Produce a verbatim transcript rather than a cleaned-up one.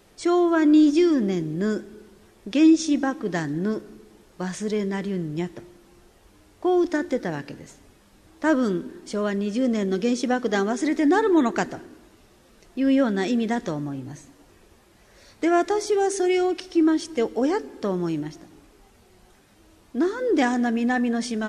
しょうわにじゅうねんぬ原子爆弾ぬ忘れなりゅんにゃと、こう歌ってたわけです。多分しょうわにじゅうねんの原子爆弾忘れてなるものかというような意味だと思います。で、私はそれを聞きまして、おやっと思いました。なんであんな南の島